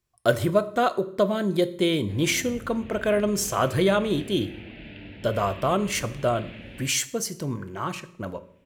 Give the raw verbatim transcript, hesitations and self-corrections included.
अधिवक्ता उक्तवान् यत् ते निःशुल्कं प्रकरणं साधयामि इति, तदा तान् शब्दान् विश्वसितुं नाशक्नवम्।